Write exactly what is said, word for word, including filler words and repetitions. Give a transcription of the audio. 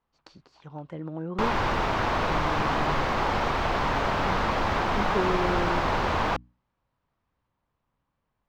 qui qui rend tellement heureux. Hem, donc heu